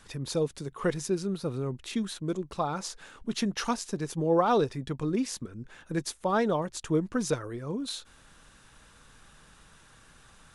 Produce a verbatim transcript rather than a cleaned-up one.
himself to the criticisms of an obtuse middle class which entrusted its morality to policemen and its fine arts to impresarios?